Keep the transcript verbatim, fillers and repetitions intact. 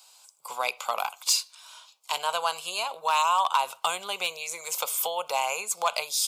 Great product. Another one here. Wow, I've only been using this for four days. What a